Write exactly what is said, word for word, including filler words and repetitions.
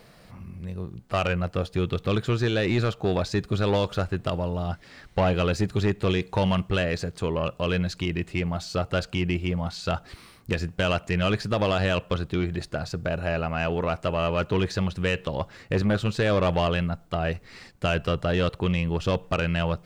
niinku tarina tuosta jutusta. Oliko sulla silleen isossa kuvassa, sit kun se loksahti tavallaan paikalle, sit kun siitä oli common place, että sulla oli ne skidit himassa tai skidi himassa ja sitten pelattiin, niin oliko se tavallaan helppo sit yhdistää se perhe-elämä ja ura tavallaan, vai tuliko semmoista vetoa? Esimerkiksi sun seuravalinnat tai, tai tota, jotkut niinku sopparineuvot,